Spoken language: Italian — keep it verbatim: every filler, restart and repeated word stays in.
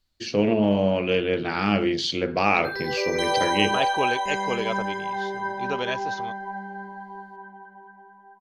sono le, le navi, le barche, insomma, i Ma è, traghetti. colle- è collegata benissimo. Io da Venezia sono